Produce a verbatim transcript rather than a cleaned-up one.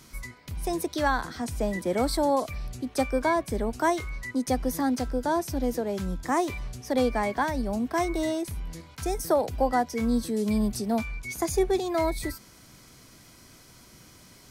戦績ははっ戦ゼロ勝、いっ着がゼロ回、に着さん着がそれぞれに回、それ以外がよん回です。前走ごがつにじゅうににちの久しぶりの出